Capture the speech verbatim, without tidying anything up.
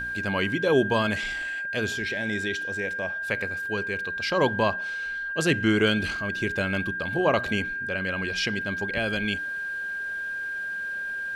Itt a mai videóban először is elnézést azért a fekete foltért ott a sarokba. Az egy bőrönd, amit hirtelen nem tudtam hova rakni, de remélem, hogy ez semmit nem fog elvenni.